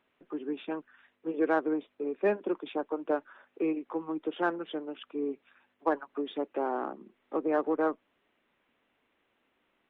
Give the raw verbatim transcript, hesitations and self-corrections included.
pois vexan mellorado este centro que xa conta eh, con moitos anos en os que, bueno, pois ata o de agora